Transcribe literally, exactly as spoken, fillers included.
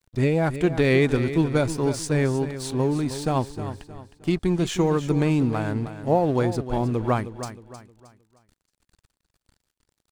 Day after day the little vessel sailed slowly southward, keeping the shore of the mainland always upon the right.